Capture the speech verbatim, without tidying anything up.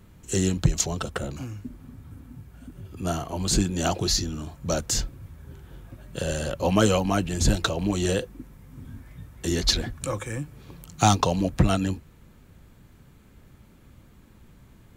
e mpemfo kakra no na omo se ni akosi no but eh omo ya omo adwense nka omo ye ye kire okay anka omo planning